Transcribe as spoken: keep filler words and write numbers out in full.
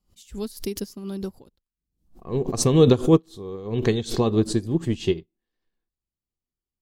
из чего состоит основной доход? Ну, основной доход, он, конечно, складывается из двух вещей.